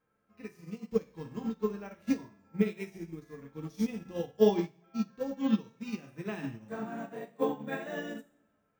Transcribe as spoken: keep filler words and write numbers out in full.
El crecimiento económico de la región merece nuestro reconocimiento hoy y todos los días del año. Cámara de Comercio.